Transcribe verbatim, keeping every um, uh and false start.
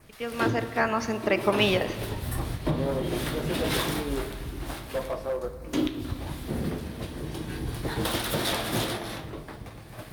Municipios más cercanos, entre comillas.